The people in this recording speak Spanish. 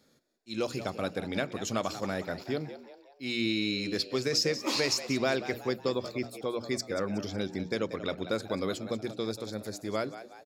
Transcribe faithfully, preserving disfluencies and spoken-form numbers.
Ilógica para terminar, porque es una bajona de canción. Y después de ese festival que fue todo hits, todo hits, quedaron muchos en el tintero, porque la puta es que cuando ves un concierto de estos en festival,